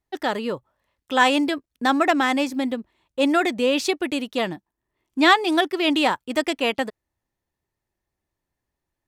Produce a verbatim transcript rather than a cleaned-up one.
നിങ്ങൾക്കറിയോ, ക്ലയൻറും നമ്മുടെ മാനേജ്മെൻറും എന്നോട് ദേഷ്യപ്പെട്ടിരിക്കാണ്, ഞാൻ നിങ്ങൾക്ക് വേണ്ടിയാ ഇതൊക്കെ കേട്ടത്.